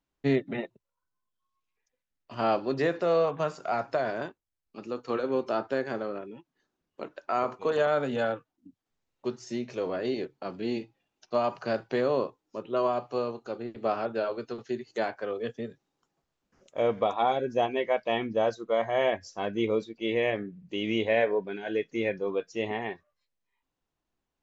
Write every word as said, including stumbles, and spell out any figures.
जी, मैं हाँ, मुझे तो बस आता है, मतलब थोड़े बहुत आता है खाना बनाना। बट आपको यार यार कुछ सीख लो भाई। अभी तो आप घर पे हो, मतलब आप कभी बाहर जाओगे तो फिर क्या करोगे फिर? अब बाहर जाने का टाइम जा चुका है। शादी हो चुकी है, बीवी है, वो बना लेती है, दो बच्चे हैं।